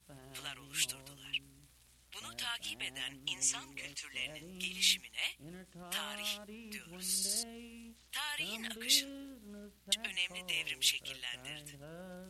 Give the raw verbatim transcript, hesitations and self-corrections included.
oluşturdular. Bunu takip eden insan kültürlerinin gelişimine tarih diyoruz. Tarihin akışı önemli devrim şekillendirdi.